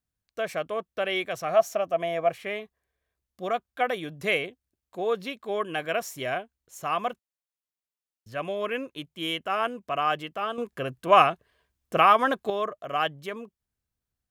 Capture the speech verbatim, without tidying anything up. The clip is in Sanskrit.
सप्तशतोत्तरैकसहस्रतमे वर्षे पुरक्कड्युद्धे कोझिकोड्नगरस्य सामर्थ्यं जमोरिन् इत्येतान् पराजितान् कृत्वा त्रावणकोर् राज्यं